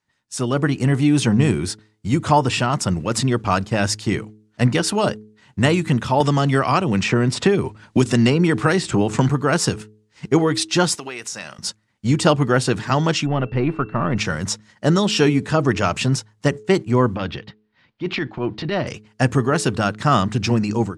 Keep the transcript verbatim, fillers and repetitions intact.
Celebrity interviews or news, you call the shots on what's in your podcast queue. And guess what? Now you can call them on your auto insurance too with the Name Your Price tool from Progressive. It works just the way it sounds. You tell Progressive how much you want to pay for car insurance, and they'll show you coverage options that fit your budget. Get your quote today at progressive dot com to join the over